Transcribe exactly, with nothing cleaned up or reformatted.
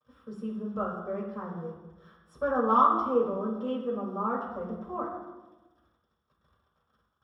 received them both very kindly, spread a long table, and gave them a large plate of pork.